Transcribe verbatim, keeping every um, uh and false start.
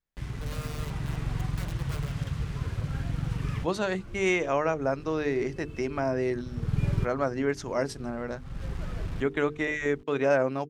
Vos sabés que ahora hablando de este tema del Real Madrid versus Arsenal, ¿verdad? Yo creo que podría dar una